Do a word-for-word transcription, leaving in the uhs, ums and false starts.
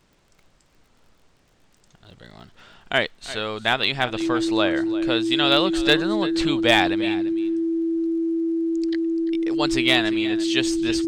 Bring one. All right. So now that you have the first layer, because you know that looks that doesn't look too bad. I mean, once again, I mean it's just this